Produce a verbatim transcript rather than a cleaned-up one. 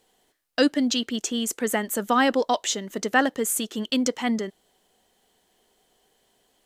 OpenGPT presents a viable option for developers seeking independence